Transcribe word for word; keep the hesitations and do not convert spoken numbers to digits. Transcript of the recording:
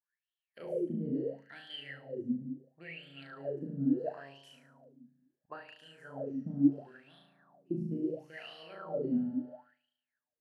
Hiç dediğim şey ağlamadı yani.